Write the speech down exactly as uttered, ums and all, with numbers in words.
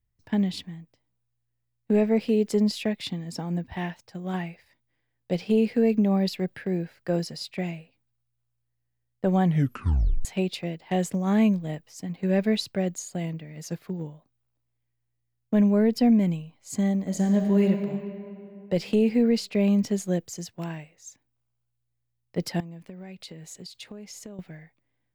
punishment. Whoever heeds instruction is on the path to life, but he who ignores reproof goes astray. The one who kills hatred has lying lips, and whoever spreads slander is a fool. When words are many, sin is unavoidable, but he who restrains his lips is wise. The tongue of the righteous is choice silver,